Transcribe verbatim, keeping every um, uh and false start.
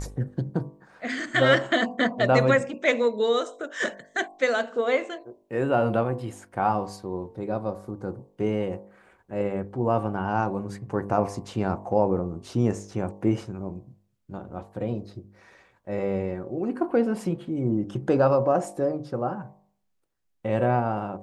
Não, não dava, Depois que pegou gosto pela coisa. exato, andava descalço, pegava a fruta do pé, é, pulava na água, não se importava se tinha cobra ou não tinha, se tinha peixe no- na, na frente. É, a única coisa assim que, que pegava bastante lá era